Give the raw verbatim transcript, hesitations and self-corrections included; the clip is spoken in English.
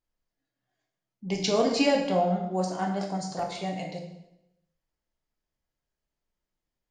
The Georgia Dome was under construction at the